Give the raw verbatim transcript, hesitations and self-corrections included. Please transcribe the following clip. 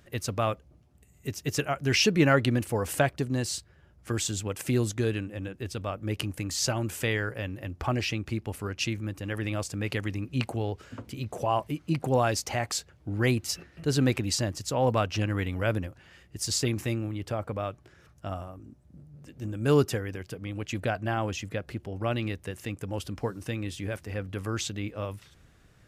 it's about it's it's an, there should be an argument for effectiveness versus what feels good, and, and it's about making things sound fair and, and punishing people for achievement and everything else to make everything equal, to equal, equalize tax rates. It doesn't make any sense. It's all about generating revenue. It's the same thing when you talk about um, in the military. I mean, what you've got now is you've got people running it that think the most important thing is you have to have diversity of